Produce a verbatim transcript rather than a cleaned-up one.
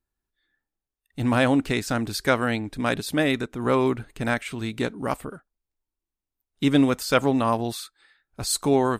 In my own case, I'm discovering, to my dismay, that the road can actually get rougher. Even with several novels, a score